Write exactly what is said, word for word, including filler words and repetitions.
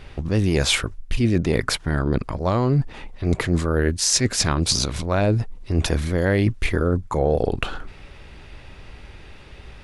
Ovidius repeated the experiment alone and converted six ounces of lead into very pure gold.